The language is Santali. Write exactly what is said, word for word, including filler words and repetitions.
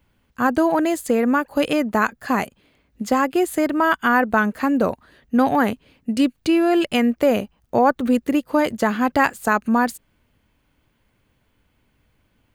ᱟᱫᱚ ᱚᱱᱮ ᱥᱮᱨᱢᱟ ᱠᱷᱚᱡ ᱮ ᱫᱟᱜ ᱠᱷᱟᱡ ᱡᱟᱜᱮ ᱥᱮᱨᱢᱟ ᱟᱨ ᱵᱟᱝᱠᱷᱟᱱ ᱫᱚ ᱱᱚᱜᱼᱚᱭ ᱰᱤᱯᱴᱤᱣᱮᱞ ᱮᱱᱛᱮ ᱚᱛ ᱵᱷᱤᱛᱨᱤ ᱠᱷᱚᱡ ᱡᱟᱦᱟᱸᱴᱟᱜ ᱥᱟᱵᱢᱟᱨᱥᱟᱞ